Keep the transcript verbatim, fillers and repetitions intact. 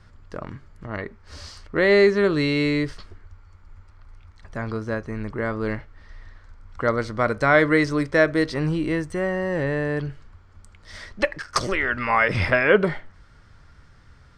Dumb. Alright. Razor leaf. Down goes that thing, the Graveler. Graveler's about to die. Razor leaf that bitch, and he is dead. That cleared my head.